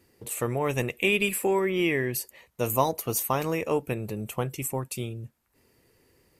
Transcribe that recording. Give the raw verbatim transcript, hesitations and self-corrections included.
For more than eighty-four years, the vault was finally opened in twenty fourteen.